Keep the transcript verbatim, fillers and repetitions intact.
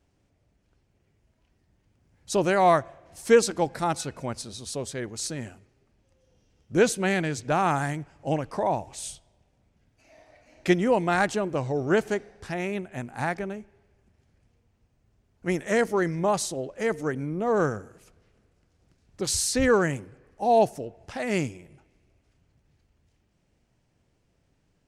So there are physical consequences associated with sin. This man is dying on a cross. Can you imagine the horrific pain and agony? I mean, every muscle, every nerve, the searing, awful pain.